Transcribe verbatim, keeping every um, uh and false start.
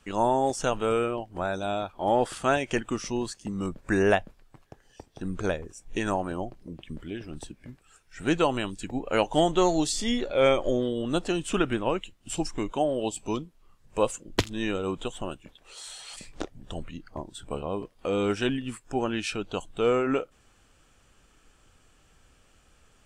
Grand serveur, voilà, enfin quelque chose qui me plaît, qui me plaise énormément, ou qui me plaît, je ne sais plus. Je vais dormir un petit coup. Alors quand on dort aussi, euh, on atterrit sous la bedrock, sauf que quand on respawn, paf, on est à la hauteur cent vingt-huit. Tant pis, hein, c'est pas grave. Euh, j'ai le livre pour aller chez Turtle.